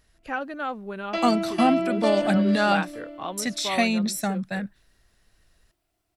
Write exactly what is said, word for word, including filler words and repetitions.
Kalganov went off uncomfortable enough laughter, to change something.